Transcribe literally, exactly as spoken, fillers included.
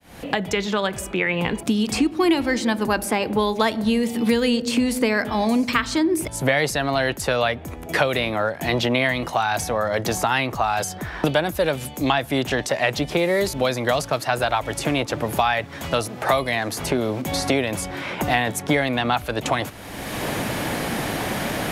A digital experience. The two point oh version of the website will let youth really choose their own passions. It's very similar to like coding or engineering class or a design class. The benefit of My Future to educators, Boys and Girls Clubs has that opportunity to provide those programs to students, and it's gearing them up for the twenty